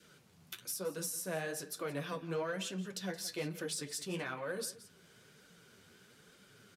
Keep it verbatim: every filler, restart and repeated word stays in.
So this says it's going to help nourish and protect skin for sixteen hours.